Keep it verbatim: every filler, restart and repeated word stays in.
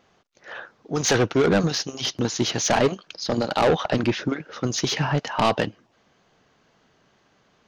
Unsere Bürger müssen nicht nur sicher sein, sondern auch ein Gefühl von Sicherheit haben.